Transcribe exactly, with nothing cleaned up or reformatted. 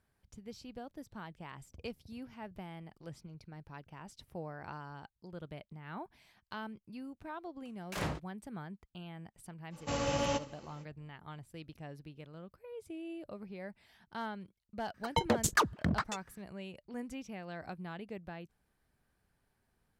to the She Built This podcast. If you have been listening to my podcast for a little bit now, um, you probably know that once a month, and sometimes it takes a little bit longer than that, honestly, because we get a little crazy over here. Um, but once a month, approximately, Lindsay Taylor of Naughty Good Bites